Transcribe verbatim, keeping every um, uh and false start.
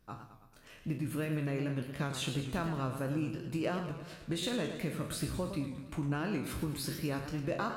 לדברי מנהל המרכז שבתמרה וליד דיאב, בשל ההתקף הפסיכוטי פונה לאבחון פסיכיאטרי באפו.